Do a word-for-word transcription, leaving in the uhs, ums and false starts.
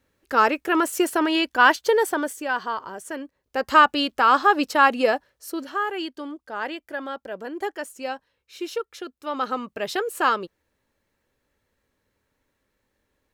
कार्यक्रमस्य समये काश्चन समस्याः आसन्, तथापि ताः विचार्य सुधारयितुं कार्यक्रमप्रबन्धकस्य शिशुक्षुत्वमहं प्रशंसामि।